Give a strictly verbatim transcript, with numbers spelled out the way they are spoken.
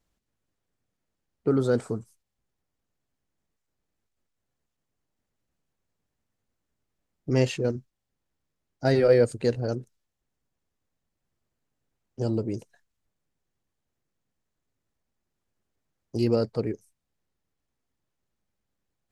قلت له زي الفل. ماشي يلا. ايوه ايوه فاكرها، يلا. يلا بينا. دي بقى الطريقة.